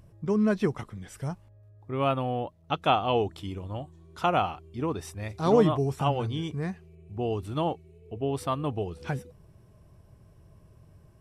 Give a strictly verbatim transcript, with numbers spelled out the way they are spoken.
どんな字を書くんですか？これはあの赤青黄色のカラー、色ですね。青い坊さんなんですね。青に坊主のお坊さんの坊主です、はい。